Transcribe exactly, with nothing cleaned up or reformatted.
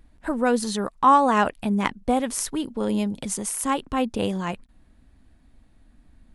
Her roses are all out, and that bed of Sweet William is a sight by daylight.